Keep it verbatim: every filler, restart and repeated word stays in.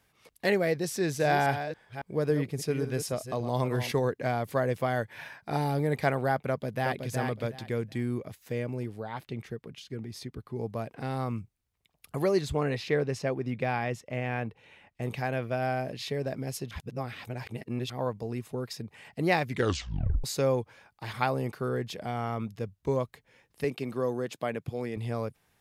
Anyway, this is, uh, whether you consider this a, a long or short uh, Friday Fire, uh, I'm going to kind of wrap it up at that because I'm about to go do a family rafting trip, which is going to be super cool. But um, I really just wanted to share this out with you guys and and kind of uh, share that message. And this power of belief works. And, and yeah, if you guys also, I highly encourage um, the book Think and Grow Rich by Napoleon Hill.